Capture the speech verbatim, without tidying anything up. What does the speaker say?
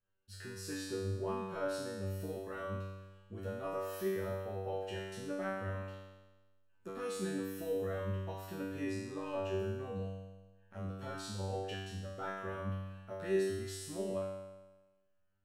consist of one person in the foreground with another figure or object in the background. The person in the foreground often appears larger than normal, and the person or object in the background appears to be smaller.